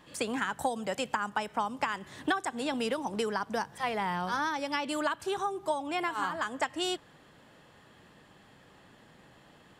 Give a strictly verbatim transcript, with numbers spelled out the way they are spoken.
สิงหาคมเดี๋ยวติดตามไปพร้อมกันนอกจากนี้ยังมีเรื่องของดีลลับด้วยใช่แล้วอ่ายังไงดีลลับที่ฮ่องกงเนี่ยนะคะหลังจากที่